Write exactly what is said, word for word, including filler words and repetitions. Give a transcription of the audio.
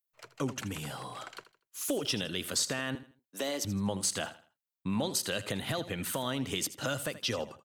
Oatmeal. Fortunately for Stan, there's Monster. Monster can help him find his perfect job.